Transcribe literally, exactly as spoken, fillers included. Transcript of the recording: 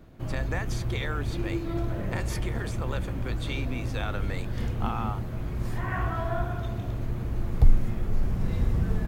And that scares me. That scares the living bejeebies out of me. Uh,